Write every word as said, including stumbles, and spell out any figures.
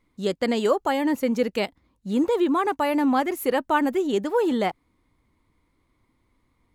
எத்தனையோ பயணம் செஞ்சிருக்கேன், இந்த விமான பயணம் மாதிரி சிறப்பானது எதுவும் இல்ல.